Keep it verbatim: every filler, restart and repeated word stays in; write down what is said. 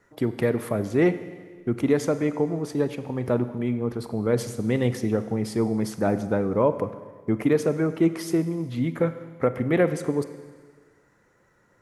que eu quero fazer, eu queria saber, como você já tinha comentado comigo em outras conversas também, né, que você já conheceu algumas cidades da Europa, eu queria saber o que que você me indica para a primeira vez que eu vou